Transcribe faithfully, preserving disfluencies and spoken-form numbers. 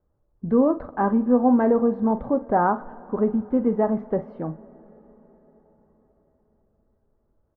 D'autres arriveront malheureusement trop tard pour éviter des arrestations.